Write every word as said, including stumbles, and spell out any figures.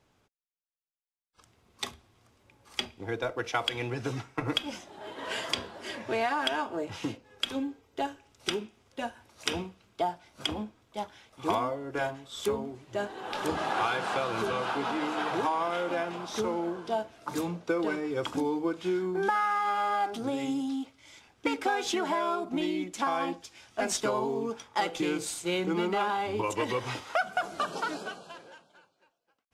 You heard that? We're chopping in rhythm. We are, aren't we? Doom da, doom da, doom da, doom da. Heart and soul, I fell in love with you. Heart and soul, the way a fool would do. Madly, because you held me tight and stole a kiss in the night.